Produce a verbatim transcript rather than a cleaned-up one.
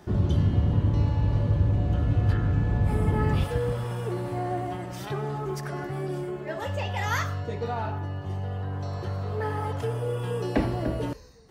Really? Take it off? Take it off.